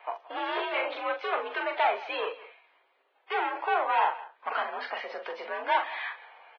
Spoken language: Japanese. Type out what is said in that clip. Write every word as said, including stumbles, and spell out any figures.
いいね、気持ちも認めたいし、でも向こうは、わかんない、もしかしたらちょっと自分が